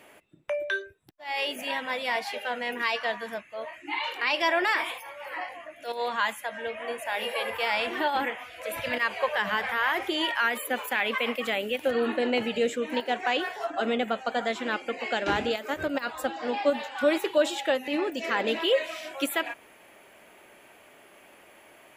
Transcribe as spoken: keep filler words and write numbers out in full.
Guys ये हमारी Ashifa ma'am, हाय कर दो सबको, हाय करो ना। तो आज सब लोग ने साड़ी पहन के आए हैं और जैसे कि मैंने आपको कहा था कि आज सब साड़ी पहन के जाएंगे, तो रूम पे मैं वीडियो शूट नहीं कर पाई और मैंने बप्पा का दर्शन आप लोग को करवा दिया था। तो मैं आप सब लोग को थोड़ी सी कोशिश करती हूँ दिखाने की कि सब